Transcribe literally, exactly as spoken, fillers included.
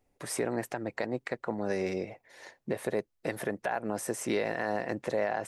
pusieron esta mecánica como de, de fre- enfrentar, no sé si eh, entre a